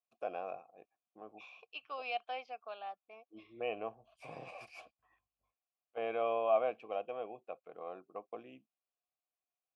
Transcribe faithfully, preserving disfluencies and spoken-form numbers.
gusta nada, eh, no me gusta. Y cubierto de chocolate. Menos. Pero, a ver, el chocolate me gusta, pero el brócoli